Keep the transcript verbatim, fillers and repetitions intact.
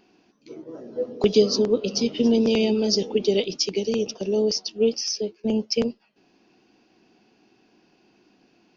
Kugeza ubu ikipe imwe niyo yamaze kugera i Kigali yitwa Lowe Street Cycling Team